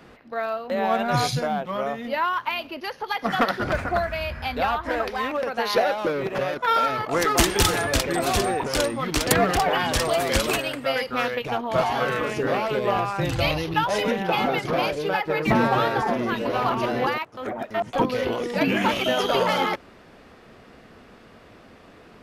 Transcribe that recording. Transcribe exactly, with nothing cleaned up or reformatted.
bro. Yeah, what happened, trash, buddy? Y'all, hey, just to let you know, this was recorded, and y'all had a whack for that. Shut the fuck up. Wait, we didn't have cheating, bitch. Can't take the whole time. Bitch, no one was camping, bitch. You guys were in your phone the whole time. You fucking whack. Are you fucking stupid?